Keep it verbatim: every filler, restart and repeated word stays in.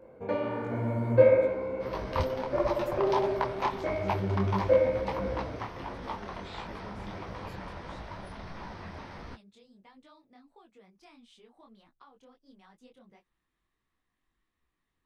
指引当